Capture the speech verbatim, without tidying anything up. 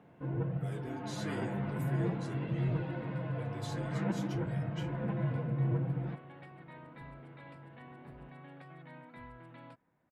They did see in the fields anew in the seasons change.